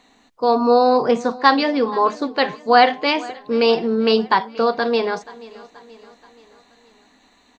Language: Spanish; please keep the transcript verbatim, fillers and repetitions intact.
Como esos cambios de humor súper fuertes me, me impactó también. O sea,